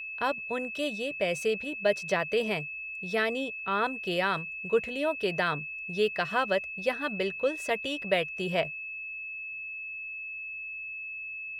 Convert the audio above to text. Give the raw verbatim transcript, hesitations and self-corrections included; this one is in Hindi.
अब उनके ये पैसे भी बच जाते हैं, यानी आम के आम, गुठलियों के दाम, ये कहावत यहाँ बिल्कुल सटीक बैठती है।